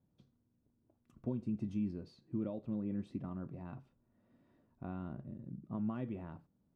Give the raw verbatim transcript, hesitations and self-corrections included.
pointing to Jesus, who would ultimately intercede on our behalf, uh, on my behalf.